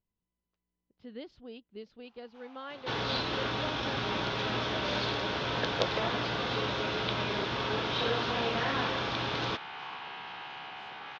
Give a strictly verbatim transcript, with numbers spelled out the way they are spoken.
to this week. This week, as a reminder,